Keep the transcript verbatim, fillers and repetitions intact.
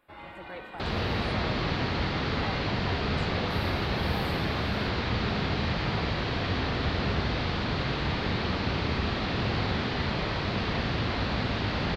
That's a great question.